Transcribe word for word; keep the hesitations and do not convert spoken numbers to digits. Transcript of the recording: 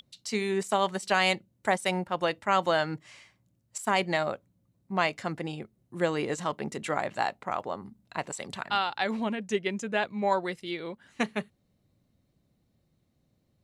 to solve this giant pressing public problem. Side note, my company really is helping to drive that problem at the same time. Uh, I want to dig into that more with you.